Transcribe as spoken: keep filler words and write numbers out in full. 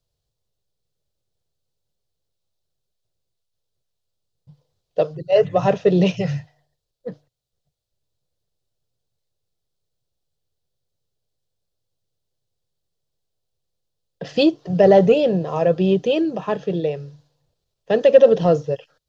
طب بلاد بحرف اللام. في بلدين عربيتين بحرف اللام، فانت كده بتهزر.